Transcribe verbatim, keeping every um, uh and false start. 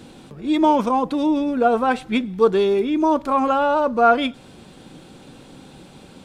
Ils m'en font tout, la vache pis le baudet, ils montrent la barrique.